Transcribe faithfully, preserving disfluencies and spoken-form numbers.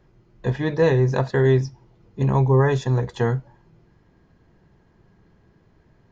A few days after his inauguration lecture.